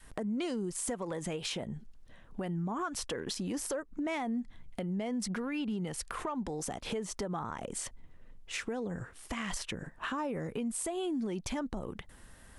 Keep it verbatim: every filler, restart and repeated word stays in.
a new civilization, when monsters usurp men and men's greediness crumbles at his demise. Shriller, faster, higher, insanely tempoed.